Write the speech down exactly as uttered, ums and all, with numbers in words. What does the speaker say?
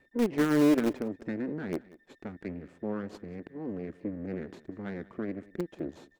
We journeyed until dead at night, stopping at Florissant only a few minutes to buy a crate of peaches.